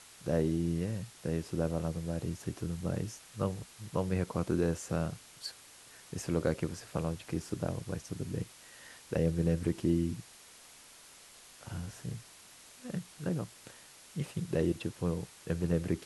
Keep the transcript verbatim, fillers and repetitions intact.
Daí, é, daí eu estudava lá no Marista e tudo mais. Não, não me recordo dessa, desse lugar que você falou onde que eu estudava, mas tudo bem. Daí eu me lembro que. Ah, sim. É, legal. Enfim, daí, tipo, eu, eu me lembro que